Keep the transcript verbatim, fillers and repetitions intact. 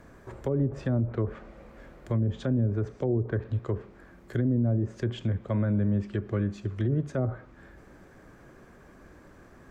policjantów, pomieszczenie zespołu techników kryminalistycznych Komendy Miejskiej Policji w Gliwicach,